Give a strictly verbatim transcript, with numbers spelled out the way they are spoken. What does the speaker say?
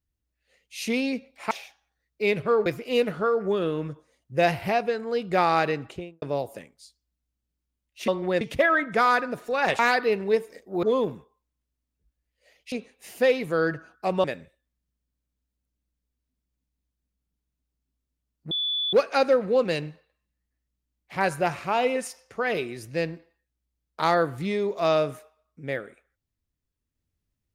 She has in her, within her womb, the heavenly God and King of all things. She, she carried God in the flesh, God in with womb. She favored among men. What other woman has the highest praise than our view of Mary?